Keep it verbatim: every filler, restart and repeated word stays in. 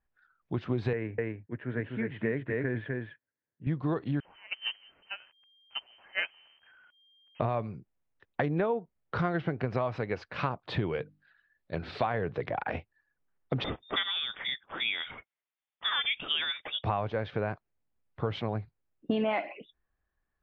which was a, a which was a huge dig because you grew you. Um, I know Congressman Gonzalez, I guess, copped to it and fired the guy. I'm just apologize for that personally. He never.